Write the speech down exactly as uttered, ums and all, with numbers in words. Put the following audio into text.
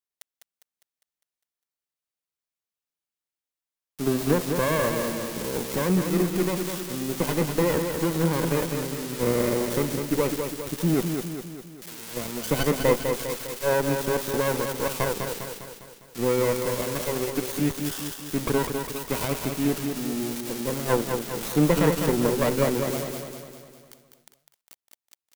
بالظبط. اه وكمان بيقولوا كده ان في حاجات بدأت تظهر بقى من دي بقى كتير، يعني في حاجات بقى اه من صوت بقى مفتوحة وعمال بيجيب فيه في بروك في حاجات كتير بيستخدمها، والصين دخلت في الموضوع ده.